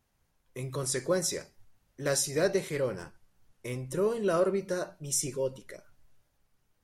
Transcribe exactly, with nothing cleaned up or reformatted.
En consecuencia, la ciudad de Gerona entró en la órbita visigótica.